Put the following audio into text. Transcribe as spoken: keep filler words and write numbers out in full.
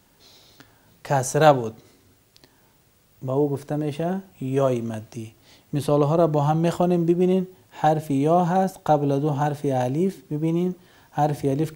کسره بود، با او گفته میشه یای مدی. مثال ها را با هم میخوانیم. ببینین حرف یا هست، قبل دو حرف الف. ببینین حرف الف